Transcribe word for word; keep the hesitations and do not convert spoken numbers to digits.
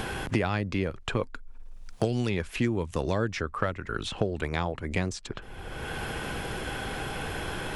The idea took only a few of the larger creditors holding out against it.